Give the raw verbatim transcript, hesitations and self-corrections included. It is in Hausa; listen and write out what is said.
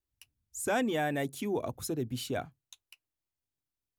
Saniya na kiwo a kusa da bishiya.